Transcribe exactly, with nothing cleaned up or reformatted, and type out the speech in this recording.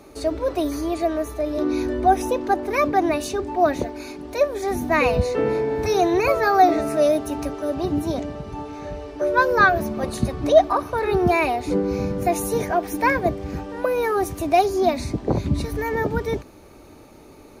Що буде їжа на столі, бо всі потреби наші, Боже, ти вже знаєш. Ти не залишиш своїх діток у біді. Хвала, Господь, що ти охороняєш, за всіх обставин милості даєш, що з нами буде